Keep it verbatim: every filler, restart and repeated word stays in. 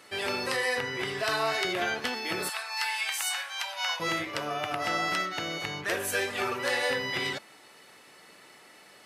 Del Señor de